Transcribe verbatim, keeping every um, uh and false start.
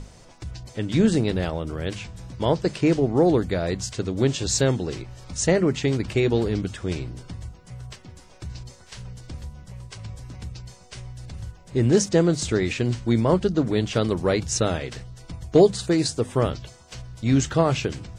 And using an Allen wrench, mount the cable roller guides to the winch assembly, sandwiching the cable in between. In this demonstration, we mounted the winch on the right side. Bolts face the front. Use caution.